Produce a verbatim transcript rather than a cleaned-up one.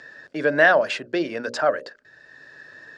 Even now I should be in the turret.